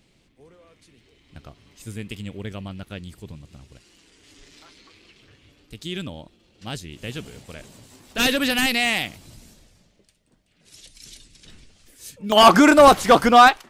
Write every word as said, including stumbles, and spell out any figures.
なんか必然的に俺が真ん中に行くことになったなこれ。敵いるのマジ大丈夫これ。大丈夫じゃないね。殴るのは違くない？